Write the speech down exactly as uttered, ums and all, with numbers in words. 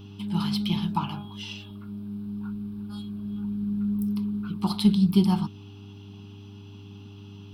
Tu peux respirer par la bouche. Et pour te guider davantage,